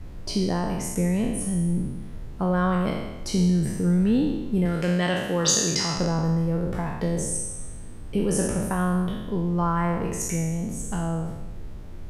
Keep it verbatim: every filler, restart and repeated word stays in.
to that experience and allowing it to move through me. You know, the metaphors that we talk about in the yoga practice, it was a profound live experience of